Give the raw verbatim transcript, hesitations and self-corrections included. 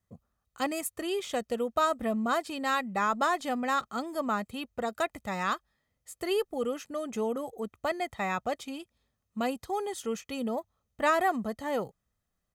અને સ્ત્રી શતરૂપા બ્રહ્માજીના ડાબા જમણા અંગમાંથી પ્રકટ થયાં સ્ત્રી પુરુષનું જોડું ઉત્પન્ન થયા પછી મૈથુન સૃષ્ટિનો પ્રારંભ થયો.